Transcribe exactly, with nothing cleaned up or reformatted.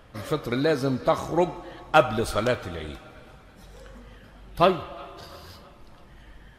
الفطر لازم تخرج قبل صلاة العيد. طيب